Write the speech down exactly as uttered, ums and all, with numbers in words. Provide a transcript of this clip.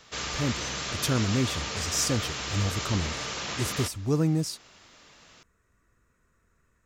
Determination is essential in overcoming. It's this willingness